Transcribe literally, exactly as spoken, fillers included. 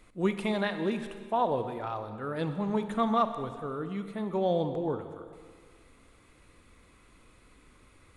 We can at least follow the islander, and when we come up with her, you can go on board of her.